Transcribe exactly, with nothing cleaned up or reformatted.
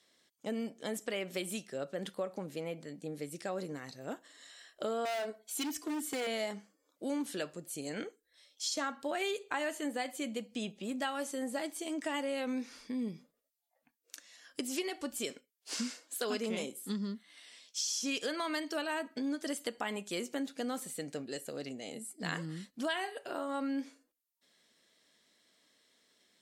în, înspre vezică, pentru că oricum vine din vezica urinară, uh, simți cum se umflă puțin și apoi ai o senzație de pipi, dar o senzație în care hmm, îți vine puțin să urinezi. Okay. Mm-hmm. Și în momentul ăla nu trebuie să te panichezi pentru că nu o să se întâmple să urinezi, da? Mm-hmm. Doar um,